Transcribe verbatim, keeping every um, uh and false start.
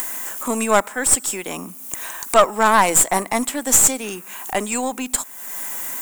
whom you are persecuting. But rise and enter the city, and you will be told